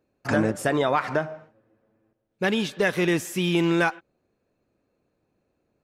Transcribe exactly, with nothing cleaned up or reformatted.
كانت ثانية واحدة. مانيش داخل السين، لا.